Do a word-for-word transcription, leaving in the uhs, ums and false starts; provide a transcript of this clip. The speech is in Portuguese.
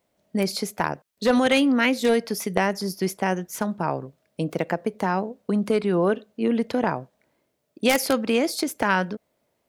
neste estado. Já morei em mais de oito cidades do estado de São Paulo, entre a capital, o interior e o litoral. E é sobre este estado